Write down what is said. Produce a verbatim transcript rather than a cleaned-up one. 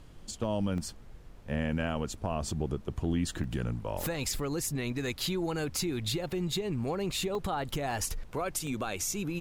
installments, and now it's possible that the police could get involved. Thanks for listening to the Q one oh two Jeff and Jen Morning Show podcast, brought to you by C B